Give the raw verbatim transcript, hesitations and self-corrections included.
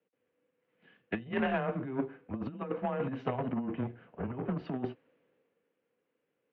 A year and a half ago, Mozilla finally started working on an open source